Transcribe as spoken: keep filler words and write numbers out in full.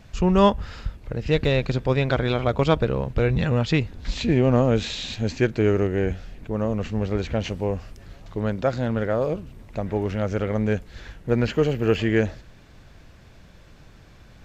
uno, parecía que, que se podía encarrilar la cosa, pero, pero ni aún así. Sí, bueno, es, es cierto, yo creo que, que bueno, nos fuimos al descanso por, con ventaja en el marcador, tampoco sin hacer grande, grandes cosas, pero sí que